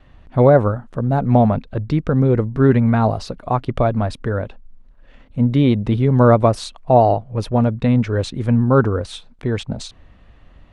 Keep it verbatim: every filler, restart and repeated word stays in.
However, from that moment, a deeper mood of brooding malice occupied my spirit. Indeed, the humor of us all was one of dangerous, even murderous, fierceness.